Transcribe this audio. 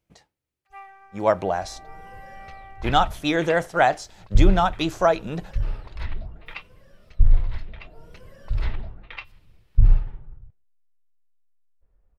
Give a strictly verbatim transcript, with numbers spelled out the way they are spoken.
You are blessed. Do not fear their threats. Do not be frightened.